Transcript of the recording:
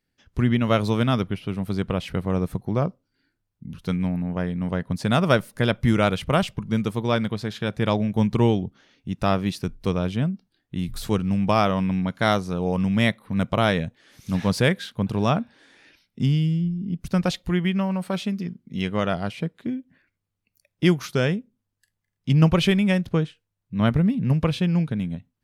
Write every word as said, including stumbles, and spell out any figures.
Proibir não vai resolver nada, porque as pessoas vão fazer praxes para fora da faculdade. Portanto, não, não, vai, não vai acontecer nada. Vai, se calhar, piorar as praxes, porque dentro da faculdade ainda consegues, se calhar, ter algum controlo e está à vista de toda a gente. E que se for num bar ou numa casa ou no meco, na praia, não consegues controlar. E, e portanto, acho que proibir não, não faz sentido. E agora acho é que eu gostei e não praxei ninguém depois. Não é para mim. Não praxei nunca ninguém.